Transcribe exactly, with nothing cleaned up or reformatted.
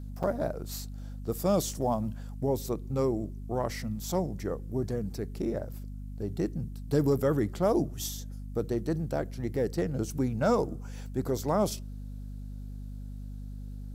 prayers. The first one was that no Russian soldier would enter Kiev. They didn't. They were very close, but they didn't actually get in, as we know, because last